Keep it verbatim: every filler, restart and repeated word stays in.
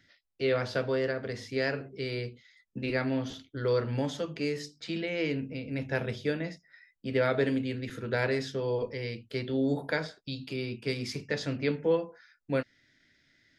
eh, vas a poder apreciar, eh, digamos, lo hermoso que es Chile en, en estas regiones y te va a permitir disfrutar eso eh, que tú buscas y que, que hiciste hace un tiempo. Bueno,